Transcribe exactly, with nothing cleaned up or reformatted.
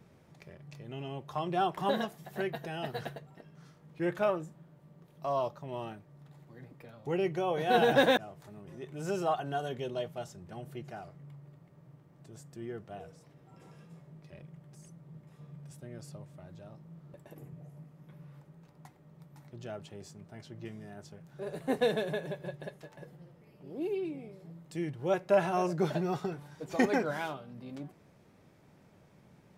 Okay, okay, no, no, calm down, calm the frick down. Here it comes. Oh, come on. Where'd it go? Where'd it go? Yeah. No, for no reason. This is another good life lesson. Don't freak out. Just do your best. Okay. This thing is so fragile. Good job, Chasen. Thanks for giving me the answer. Dude, what the hell is going on? It's on the ground. Do you need...